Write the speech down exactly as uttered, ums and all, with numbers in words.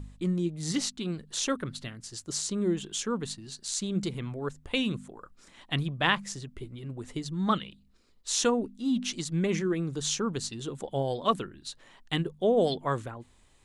In the existing circumstances, the singer's services seem to him worth paying for, and he backs his opinion with his money. So each is measuring the services of all others, and all are valuable.